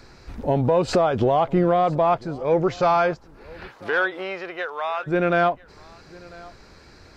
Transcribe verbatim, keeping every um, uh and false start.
On both sides, locking rod boxes, oversized, very easy to get rods in and out.